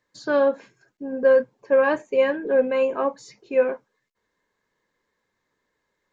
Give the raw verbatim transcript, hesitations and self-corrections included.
Most of the terracean remain obscure.